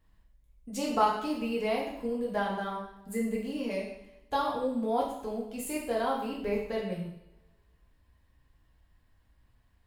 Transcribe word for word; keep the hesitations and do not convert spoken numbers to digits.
ਜੇ ਬਾਕੀ ਦੀ ਰਹਿੰਦ-ਖੂੰਹਦ ਦਾ ਨਾਂ ਜ਼ਿੰਦਗੀ ਹੈ, ਤਾਂ ਉਹ ਮੌਤ ਤੋਂ ਕਿਸੇ ਤਰ੍ਹਾਂ ਵੀ ਬਿਹਤਰ ਨਹੀਂ.